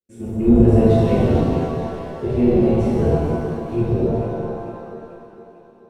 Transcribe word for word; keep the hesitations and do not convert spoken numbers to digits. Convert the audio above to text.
new message later. So here we can see the keyboard.